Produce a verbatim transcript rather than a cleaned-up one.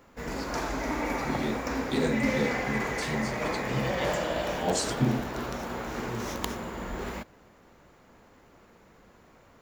Die elendige Nikotinsucht. Brauchst du?